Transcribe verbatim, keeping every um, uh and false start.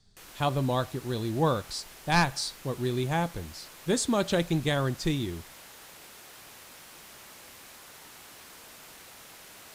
how the market really works. That's what really happens. This much I can guarantee you.